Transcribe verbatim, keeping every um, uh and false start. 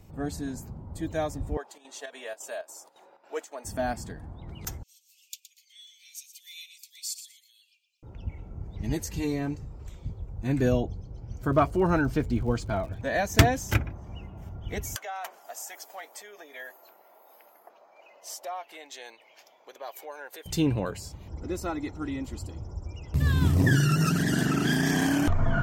versus two thousand fourteen Chevy S S. Which one's faster? And it's canned and built for about four hundred fifty horsepower. The S S, it's got a six point two liter stock engine with about four hundred fifteen horse. But this ought to get pretty interesting.